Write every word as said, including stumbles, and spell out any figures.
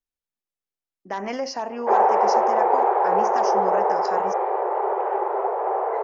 Danele Sarriugartek esaterako, aniztasun horretan jarri zen.